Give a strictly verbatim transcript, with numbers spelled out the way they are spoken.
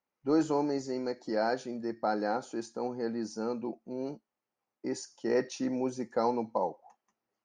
Dois homens em maquiagem de palhaço estão realizando um esquete musical no palco.